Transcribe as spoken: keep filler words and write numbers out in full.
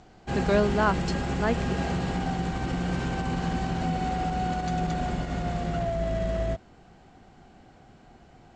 The girl laughed lightly.